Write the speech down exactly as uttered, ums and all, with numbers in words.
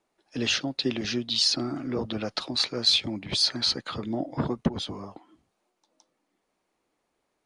Elle est chantée le jeudi saint lors de la translation du Saint-Sacrement au reposoir.